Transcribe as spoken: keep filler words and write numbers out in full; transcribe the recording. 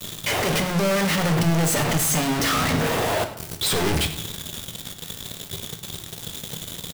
They can learn how to do this at the same time. So we've